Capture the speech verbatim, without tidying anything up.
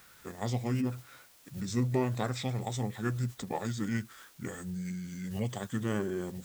يعني عايز أغيّر، بالذات بقى أنت عارف شهر العسل والحاجات دي بتبقى عايزة إيه، يعني متعة كده